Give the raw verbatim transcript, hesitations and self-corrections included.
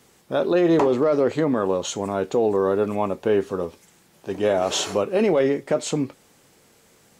That lady was rather humorless when I told her I didn't want to pay for the, the gas. But anyway, it cut some